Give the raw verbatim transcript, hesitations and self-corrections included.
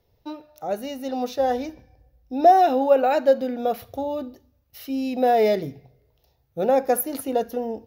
عزيزي المشاهد، ما هو العدد المفقود فيما يلي؟ هناك سلسلة